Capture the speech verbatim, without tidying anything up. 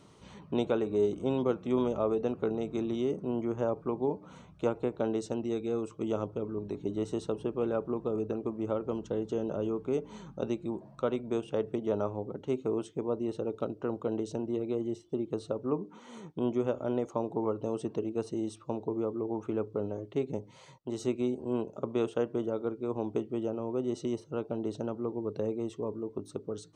निकाले गए। इन भर्तियों में आवेदन करने के लिए जो है आप लोगों को क्या क्या कंडीशन दिया गया है उसको यहाँ पे आप लोग देखिए। जैसे सबसे पहले आप लोग आवेदन को बिहार कर्मचारी चयन आयोग के आधिकारिक वेबसाइट पे जाना होगा, ठीक है। उसके बाद ये सारा टर्म कंडीशन दिया गया है। जिस तरीके से आप लोग जो है अन्य फॉर्म को भरते हैं उसी तरीके से इस फॉर्म को भी आप लोगों को फिलअप करना है, ठीक है। जैसे कि अब वेबसाइट पर जा कर के होम पेज पर जाना होगा। जैसे ये सारा कंडीशन आप लोग को बताया गया, इसको आप लोग खुद से पढ़ सकते हैं।